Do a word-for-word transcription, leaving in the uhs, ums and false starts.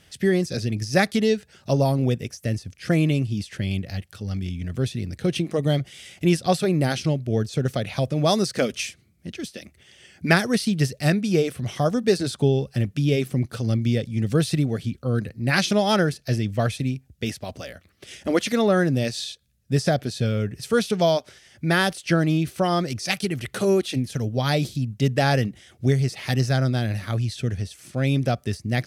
experience as an executive, along with extensive training. He's trained at Columbia University in the coaching program, and he's also a national board certified health and wellness coach. Interesting. Matt received his M B A from Harvard Business School and a B A from Columbia University, where he earned national honors as a varsity baseball player. And what you're going to learn in this, this episode is, first of all, Matt's journey from executive to coach and sort of why he did that and where his head is at on that and how he sort of has framed up this next